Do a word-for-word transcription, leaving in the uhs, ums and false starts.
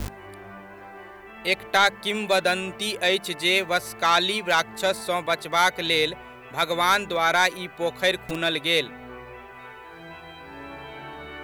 एकटा किंवदंती अछि जे वशकाली राक्षससँ बचबाक लेल भगवान द्वारा ई पोखरि खुनल गेल।